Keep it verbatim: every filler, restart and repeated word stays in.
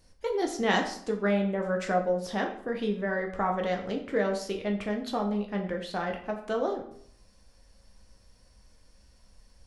In this nest, the rain never troubles him, for he very providently drills the entrance on the underside of the limb.